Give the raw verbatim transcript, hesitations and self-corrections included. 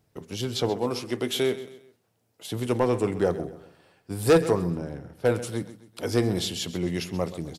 Ζήτησε από μόνος του και παίξε στη β' ομάδα του Ολυμπιακού. Δεν τον φαίνεται ότι δεν είναι στις επιλογές του Μαρτίνες.